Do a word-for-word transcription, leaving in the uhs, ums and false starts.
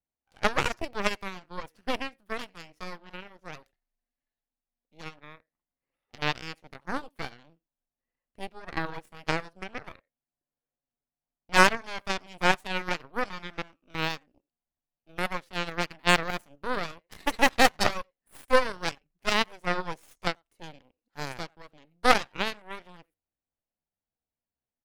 A lot of people hate Babe Ruth. Here's the funny thing. So when I was like younger, and I answered the whole thing, people would always think I was my mother. Now I don't know if that means I sounded like a woman and my mother sounded like an adolescent boy, but still, like, that has always stuck to me, stuck with me. But I'm originally